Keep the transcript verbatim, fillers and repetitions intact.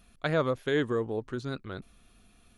I have a favorable presentiment.